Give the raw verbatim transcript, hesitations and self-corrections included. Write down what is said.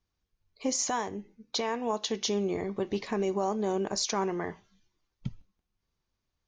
His son, Jan Wolter Junior would become a well-known astronomer.